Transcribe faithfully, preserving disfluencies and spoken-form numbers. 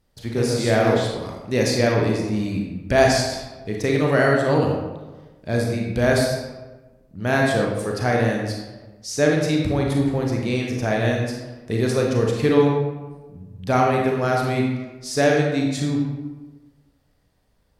It's because Seattle, yeah, Seattle is the best. They've taken over Arizona as the best matchup for tight ends. seventeen point two points a game to tight ends. They just let George Kittle dominate them last week. seventy-two